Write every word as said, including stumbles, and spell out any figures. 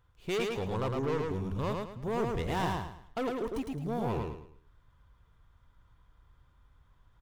সেই কমলাবোৰৰ গোন্ধ বৰ বেয়া আৰু অতি কোমল।